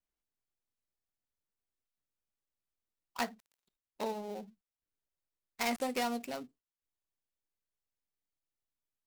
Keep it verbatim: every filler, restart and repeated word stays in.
अ- ओ, ऐसा क्या मतलब?